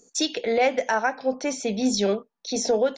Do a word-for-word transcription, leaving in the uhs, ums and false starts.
Tic l'aide à raconter ses visions, qui sont retenues